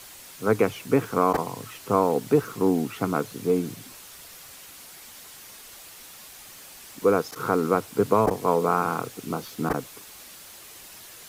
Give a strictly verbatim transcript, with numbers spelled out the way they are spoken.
رگش بخراش تا بخروشم از وی. گل از خلوت به باغ آورد مسند،